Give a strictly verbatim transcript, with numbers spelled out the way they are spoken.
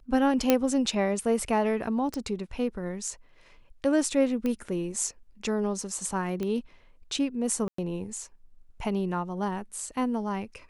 but on tables and chairs lay scattered a multitude of papers, illustrated weeklies, journals of society, cheap miscellanies, penny novelettes, and the like.